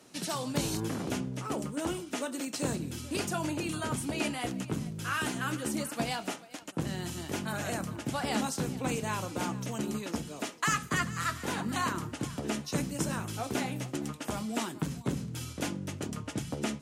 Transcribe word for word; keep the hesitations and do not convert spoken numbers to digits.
He told me. Oh, really? What did he tell you? He told me he loves me and that I, I'm just his forever. Uh-huh. Forever. Forever. It must have played out about twenty years ago. Now, check this out. Okay. From one.